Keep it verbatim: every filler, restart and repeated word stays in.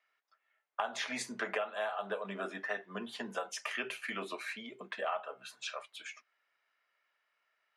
Anschließend begann er an der Universität München Sanskrit, Philosophie und Theaterwissenschaft zu studieren.